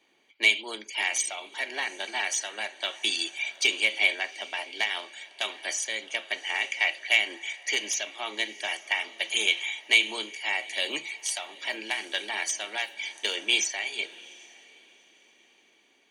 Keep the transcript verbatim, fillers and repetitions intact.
ในมูลค่า สองพัน ล้านดอลลาร์สหรัฐต่อปีจึงเฮ็ดให้รัฐบาลลาวต้องเผชิญกับปัญหาขาดแคลนทุนสำรองเงินตราต่างประเทศในมูลค่าถึง สองพัน ล้านดอลลาร์สหรัฐโดยมีสาเหตุ